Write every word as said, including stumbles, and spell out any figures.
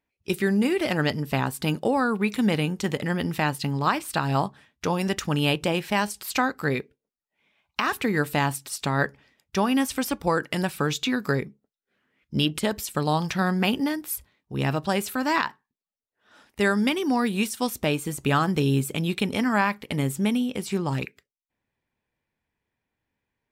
If you're new to intermittent fasting or recommitting to the intermittent fasting lifestyle, join the twenty-eight day Fast Start group. After your fast start, join us for support in the first year group. Need tips for long-term maintenance? We have a place for that. There are many more useful spaces beyond these, and you can interact in as many as you like.